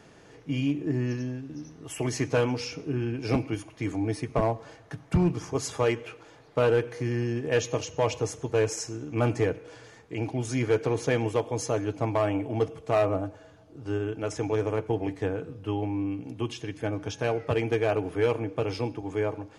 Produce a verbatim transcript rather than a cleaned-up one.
e eh, solicitamos, eh, junto do Executivo Municipal, que tudo fosse feito para que esta resposta se pudesse manter. Inclusive, trouxemos ao Conselho também uma deputada de, na Assembleia da República do, do Distrito de Viana do Castelo para indagar o Governo e para, junto do Governo,